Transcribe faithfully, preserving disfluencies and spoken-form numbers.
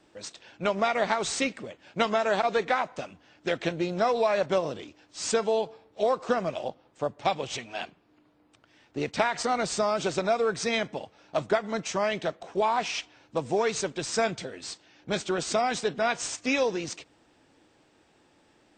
No matter how secret, no matter how they got them, there can be no liability, civil or criminal, for publishing them. The attacks on Assange is another example of government trying to quash the voice of dissenters. Mister Assange did not steal these